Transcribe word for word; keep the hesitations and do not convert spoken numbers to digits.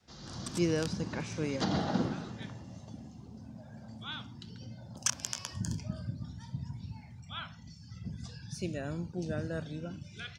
Video se cayó ya. Si me dan un pulgar de arriba.